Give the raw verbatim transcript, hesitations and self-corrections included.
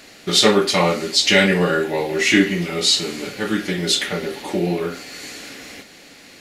The summertime, it's January while we're shooting this, and everything is kind of cooler.